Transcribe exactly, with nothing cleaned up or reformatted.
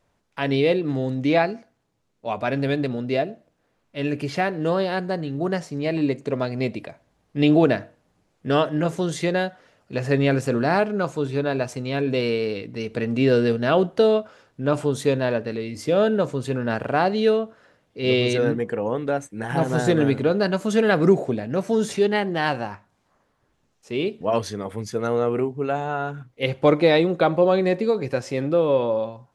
a nivel mundial, o aparentemente mundial, en el que ya no anda ninguna señal electromagnética. Ninguna. No, no funciona la señal de celular, no funciona la señal de, de prendido de un auto, no funciona la televisión, no funciona una radio, No funciona el eh, microondas, no nada, nada, funciona el nada. microondas, no funciona la brújula, no funciona nada. ¿Sí? Wow, si no funciona una brújula, Es porque hay un campo magnético que está haciendo